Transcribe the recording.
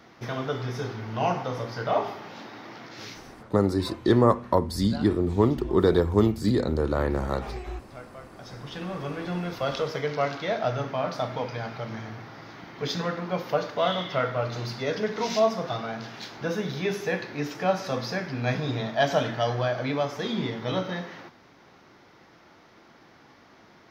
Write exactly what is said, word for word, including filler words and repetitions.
This is not the subset of. Man sich immer, ob sie ihren Hund oder der Hund sie an der Leine hat. Question number one में जो हमने first और second part किया है, other parts आपको अपने आप करने हैं। क्वेश्चन नंबर टू का फर्स्ट पार्ट और थर्ड पार्ट चूज किया है, इसमें ट्रू फॉल्स बताना है। जैसे ये सेट इसका सबसेट नहीं है ऐसा लिखा हुआ है, अभी बात सही है गलत है?